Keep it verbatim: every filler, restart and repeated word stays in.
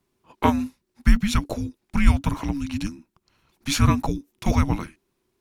आं बे बिजाबखौ ब्रैआव दार खालामनो गिदों। बिसोर आंखौ थगायबालाय?